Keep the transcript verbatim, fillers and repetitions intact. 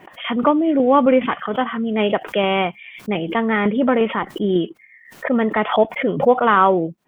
ฉันก็ไม่รู้ว่าบริษัทเขาจะทำยังไงกับแกไหนจะงานที่บริษัทอีกคือมันกระทบถึงพวกเรา